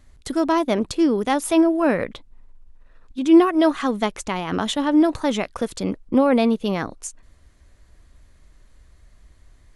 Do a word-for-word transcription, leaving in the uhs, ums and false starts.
to go by them too without saying a word. You do not know how vexed I am. I shall have no pleasure at Clifton, nor in anything else.